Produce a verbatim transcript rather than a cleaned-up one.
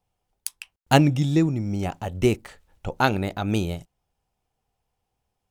An gi lewni mia adek to ang' ne amiye.